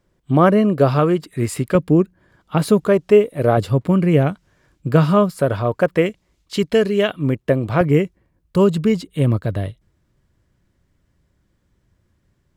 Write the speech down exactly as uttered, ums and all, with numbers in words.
ᱢᱟᱨᱮᱱ ᱜᱟᱦᱟᱣᱤᱪ ᱨᱤᱥᱤ ᱠᱟᱹᱯᱩᱨ ᱟᱥᱳᱠᱟᱭᱛᱮ ᱨᱟᱡᱽᱦᱚᱯᱚᱱ ᱨᱮᱭᱟᱜ ᱜᱟᱦᱟᱣ ᱥᱟᱨᱦᱟᱣ ᱠᱟᱛᱮ ᱪᱤᱛᱟᱹᱨ ᱨᱮᱭᱟᱜ ᱢᱤᱫᱴᱟᱝ ᱵᱷᱟᱜᱮ ᱛᱚᱡᱵᱤᱡ ᱮᱢ ᱟᱠᱟᱫᱟᱭ ᱾